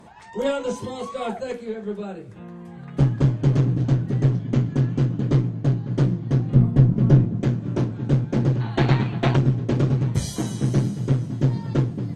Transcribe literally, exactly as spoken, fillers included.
We're on the Small Stars. Thank you, everybody.